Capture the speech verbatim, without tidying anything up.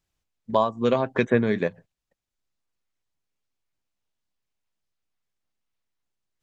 Bazıları hakikaten öyle.